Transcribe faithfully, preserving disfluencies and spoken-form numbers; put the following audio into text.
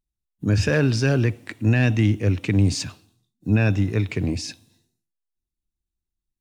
مثال ذلك نادي الكنيسة. نادي الكنيسة